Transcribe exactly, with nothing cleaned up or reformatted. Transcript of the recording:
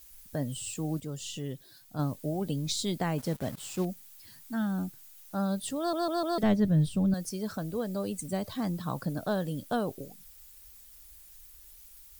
本书就是呃无龄世代这本书。那呃除了无龄世代这本书呢，其实很多人都一直在探讨可能二零二五